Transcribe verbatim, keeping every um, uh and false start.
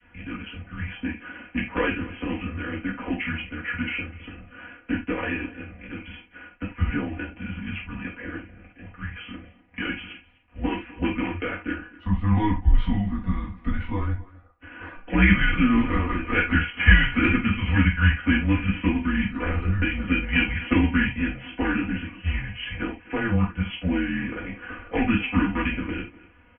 You notice in Greece, they, they pride themselves in their, their cultures, their traditions, and their diet, and, you know, just the food element is, is really apparent in, in Greece, and, yeah, I just love, love going back there. So is there a lot of Uso at the finish line? Plenty of Uso, uh, in fact, there's two, this is where the Greeks, they love to celebrate uh, things, and, yeah, we celebrate in Sparta. There's a huge, you know, firework display, I mean, all this for a running event.